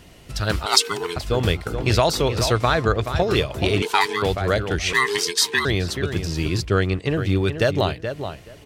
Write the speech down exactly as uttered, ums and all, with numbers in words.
time filmmaker. He's also a survivor of polio. The eighty-five-year-old director shared his experience with the disease during an interview with Deadline.